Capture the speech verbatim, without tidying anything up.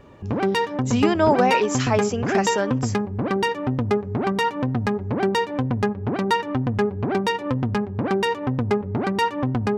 Do you know where is Hai Sing Crescent?